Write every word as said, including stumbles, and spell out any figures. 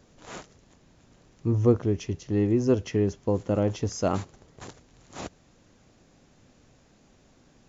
выключи телевизор через полтора часа